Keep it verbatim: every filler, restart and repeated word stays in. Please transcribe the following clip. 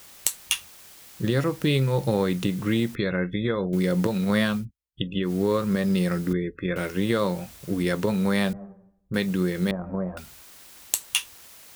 Lyetopiny o oo i digri pieraryo wi abongwen i dyewor me nino dwe pieraryo wi abongwen me dwe me angwen.